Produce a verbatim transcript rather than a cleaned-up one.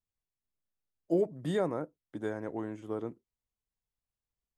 O bir yana bir de yani oyuncuların